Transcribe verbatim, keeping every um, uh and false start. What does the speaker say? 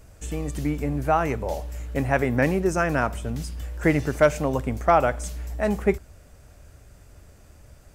Seems to be invaluable in having many design options, creating professional looking products, and quick